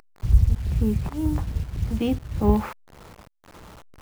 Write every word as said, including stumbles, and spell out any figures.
Едим цветов.